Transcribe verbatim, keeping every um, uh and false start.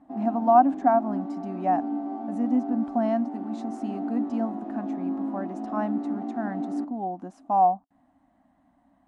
We have a lot of traveling to do yet, as it has been planned that we shall see a good deal of the country before it is time to return to school this fall.